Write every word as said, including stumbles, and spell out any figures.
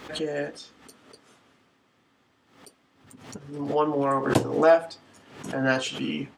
Get one more over to the left, and that should be